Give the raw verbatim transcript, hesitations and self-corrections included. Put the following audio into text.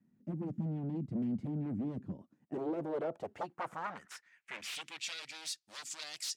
Everything you need to maintain your vehicle and level it up to peak performance, from superchargers, roof racks,